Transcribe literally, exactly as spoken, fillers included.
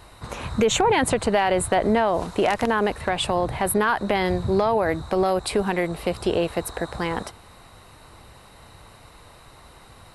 The short answer to that is that no, the economic threshold has not been lowered below two hundred fifty aphids per plant.